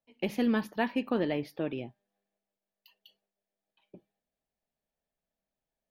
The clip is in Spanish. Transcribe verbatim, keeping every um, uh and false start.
Es el más trágico de la historia.